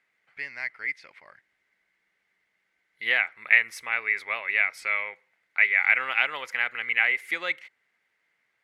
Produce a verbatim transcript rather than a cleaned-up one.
been that great so far. Yeah, and Smiley as well. Yeah, so I yeah, I don't know. I don't know what's gonna happen. I mean, I feel like